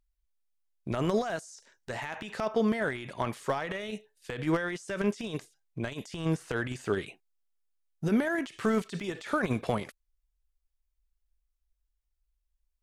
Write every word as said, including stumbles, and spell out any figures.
Nonetheless, the happy couple married on Friday, February seventeenth, nineteen thirty-three. The marriage proved to be a turning point